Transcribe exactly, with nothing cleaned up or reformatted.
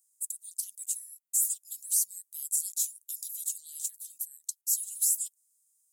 Comfortable temperature? Sleep Number smart beds let you individualize your comfort, so you sleep